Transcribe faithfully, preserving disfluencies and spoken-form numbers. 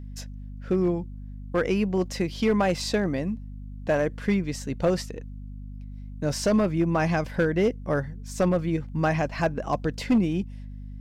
who were able to hear my sermon that I previously posted. Now, some of you might have heard it, or some of you might have had the opportunity